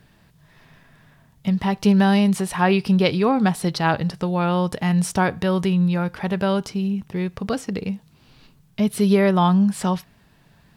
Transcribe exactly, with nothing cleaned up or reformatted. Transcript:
Impacting millions is how you can get your message out into the world and start building your credibility through publicity. It's a year-long self